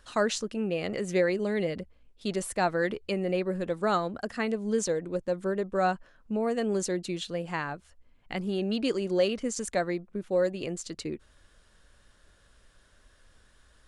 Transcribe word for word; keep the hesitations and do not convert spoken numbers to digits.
harsh-looking man is very learned. He discovered, in the neighborhood of Rome, a kind of lizard with a vertebra more than lizards usually have, and he immediately laid his discovery before the Institute.